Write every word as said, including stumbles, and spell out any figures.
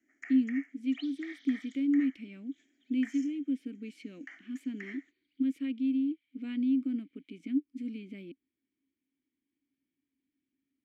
इं जिगुजौ स्निजिदाइन मायथाइयाव नैजिब्रै बोसोर बैसोआव हासानआ मोसागिरि वाणी गणपतिजों जुलि जायो।